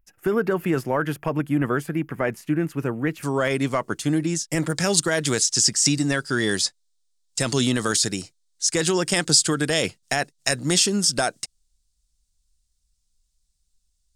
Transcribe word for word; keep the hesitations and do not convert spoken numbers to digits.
Philadelphia's largest public university provides students with a rich variety of opportunities and propels graduates to succeed in their careers. Temple University. Schedule a campus tour today at admissions dot